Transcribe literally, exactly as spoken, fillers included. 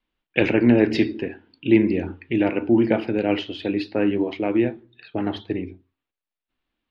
El Regne d'Egipte, l'Índia i la República Federal Socialista de Iugoslàvia es van abstenir.